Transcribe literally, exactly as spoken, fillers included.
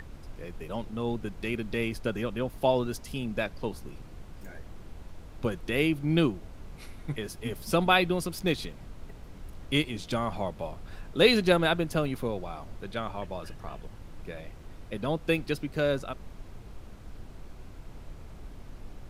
Okay? They don't know the day-to-day stuff. They don't, they don't follow this team that closely. Right. But Dave knew is if somebody doing some snitching, it is John Harbaugh. Ladies and gentlemen, I've been telling you for a while that John Harbaugh is a problem. Okay? And don't think just because I'm